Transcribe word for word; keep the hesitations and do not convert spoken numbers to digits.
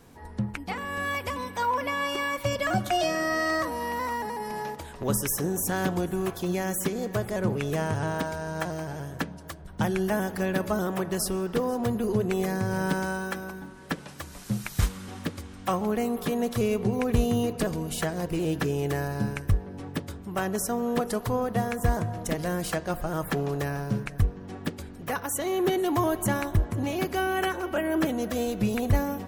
Wasu sun samu dukiya sai bakar wuya, Allah ka raba mu da so domin duniya. Aurenki nake buri ta husha begena, ba na san wata koda za ta lashe kafafuna. Da a sai mini mota ne gara a bar mini baby na,